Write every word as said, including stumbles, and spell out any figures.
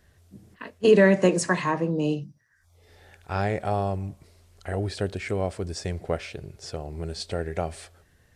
Hi, Peter. Thanks for having me. I um I always start the show off with the same question, so I'm gonna start it off.